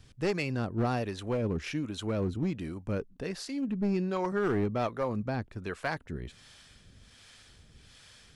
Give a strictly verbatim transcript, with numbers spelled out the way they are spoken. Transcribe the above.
They may not ride as well or shoot as well as we do, but they seem to be in no hurry about going back to their factories.